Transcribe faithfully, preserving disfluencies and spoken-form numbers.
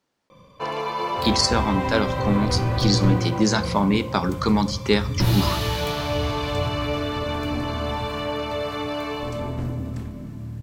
Ils se rendent alors compte qu'ils ont été désinformés par le commanditaire du goût.